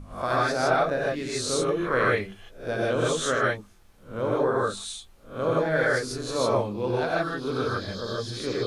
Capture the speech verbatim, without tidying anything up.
finds out that he is so great that no strength, no works, no merits of his own will ever deliver him from his guilt.